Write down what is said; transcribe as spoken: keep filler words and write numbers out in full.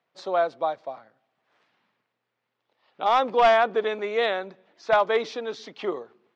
so as by fire. Now I'm glad that in the end, salvation is secure.